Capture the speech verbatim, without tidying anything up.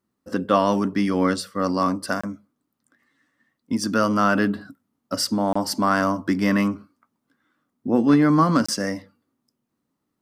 The doll would be yours for a long time. Isabel nodded, a small smile beginning. What will your mama say?